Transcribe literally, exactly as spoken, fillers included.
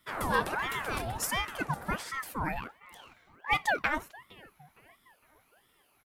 Well, so I have a question for you. What do athletes